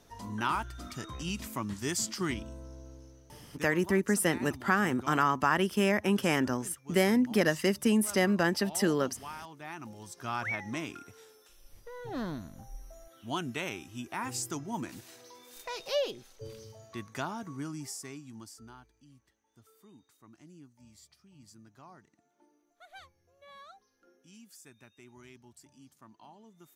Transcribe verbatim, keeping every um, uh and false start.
Not to eat from this tree. thirty-three percent with Prime on all body care and candles. Then get a fifteen-stem bunch of tulips. Wild animals God had made. Hmm. One day, he asked the woman, Hey, Eve, did God really say you must not eat the fruit from any of these trees in the garden? No. Eve said that they were able to eat from all of the